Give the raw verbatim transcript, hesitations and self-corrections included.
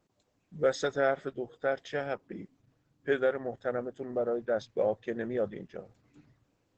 وسط حرف دختر چه حقی؟ پدر محترمتون برای دست به آب که نمیاد اینجا.